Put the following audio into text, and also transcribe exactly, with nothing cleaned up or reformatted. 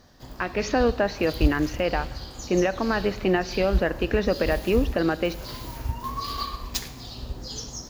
Aquesta dotació financera tindrà com a destinació els articles operatius del mateix